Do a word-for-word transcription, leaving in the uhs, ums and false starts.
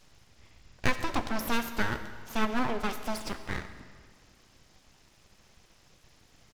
After the process stopped, several investors dropped out.